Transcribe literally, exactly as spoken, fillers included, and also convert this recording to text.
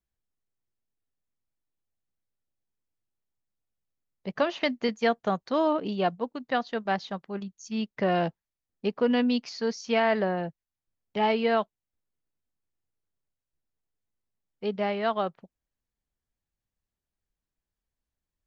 Mais comme je viens de te dire tantôt, il y a beaucoup de perturbations politiques, euh, économiques, sociales. euh, d'ailleurs, et d'ailleurs, euh, pour-